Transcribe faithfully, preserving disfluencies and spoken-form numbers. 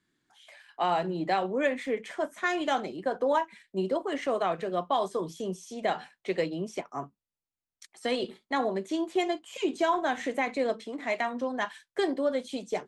呃，你的无论是测参与到哪一个端，你都会受到这个报送信息的这个影响。所以，那我们今天的聚焦呢，是在这个平台当中呢，更多的去讲